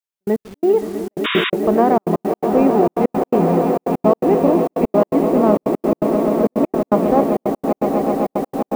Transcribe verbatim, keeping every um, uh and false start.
На стене светится панорама боевого движения. Должны просто переводиться на русский.